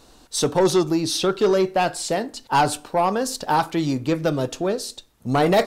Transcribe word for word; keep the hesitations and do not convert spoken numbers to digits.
supposedly circulate that scent as promised after you give them a twist. My next